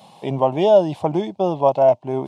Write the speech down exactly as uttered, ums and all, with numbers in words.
involveret i forløbet, hvor der blev